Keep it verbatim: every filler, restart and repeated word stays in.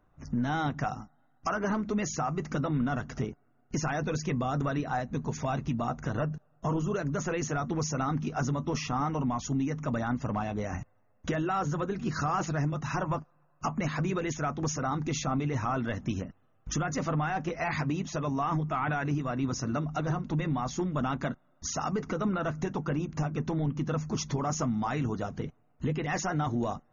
ना कहा। और अगर हम तुम्हें साबित कदम न रखते। इस आयत और इसके बाद वाली आयत में कुफार की बात का रद्द और हुजूर अक़दस अलैहिस्सलातु वस्सलाम की अजमत व शान और मासूमियत का बयान फरमाया गया है कि अल्लाह अज़्ज़ व जल की खास रहमत हर वक्त अपने हबीब अलैहिस्सलातु वस्सलाम के शामिल हाल रहती है। चुनाचे फरमाया कि ए हबीब सल्लल्लाहु तआला अलैहि वसल्लम, अगर हम तुम्हें मासूम बनाकर साबित कदम न रखते तो करीब था कि तुम उनकी तरफ कुछ थोड़ा सा माइल हो जाते, लेकिन ऐसा ना हुआ।